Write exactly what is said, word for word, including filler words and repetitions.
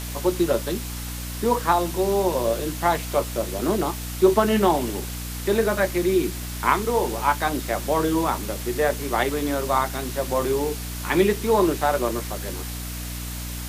सबैतिर चाहिँ त्यो खालको इन्फ्रास्ट्रक्चर भनौँ न त्यो पनि नहुनु। त्यसले गर्दाखेरि हाम्रो आकांक्षा बढ्यो, हाम्रो विद्यार्थी भाइ बहिनीहरूको आकांक्षा बढ्यो, हामीले त्यो अनुसार गर्न सकेनौँ।